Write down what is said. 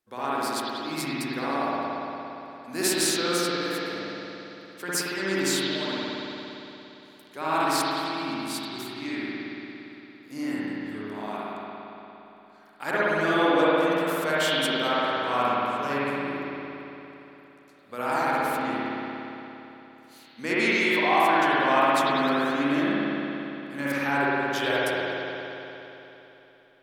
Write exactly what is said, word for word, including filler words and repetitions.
bodies is pleasing to God. And this is so significant. Friends, hear me this morning. God is pleased with you in your body. I don't know what imperfections about your body plague you, but I have a few. Maybe you've offered your body to another human and have had it rejected.